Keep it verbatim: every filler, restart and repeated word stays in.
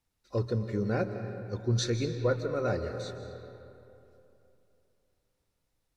Al campionat aconseguint quatre medalles.